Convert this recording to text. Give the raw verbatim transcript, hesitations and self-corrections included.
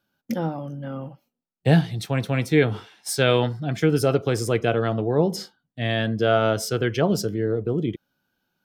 Oh, no. Yeah, in twenty twenty-two. So I'm sure there's other places like that around the world. And uh, so they're jealous of your ability to